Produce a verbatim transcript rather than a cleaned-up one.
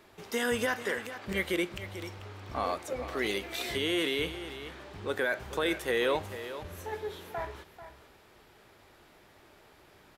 What the hell you got there? Come here, kitty. Oh, it's a pretty kitty. Look at that play tail.